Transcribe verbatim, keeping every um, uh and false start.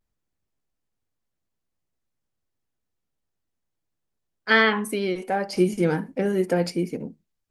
Ah, sí, estaba chidísima. Eso sí estaba chidísimo.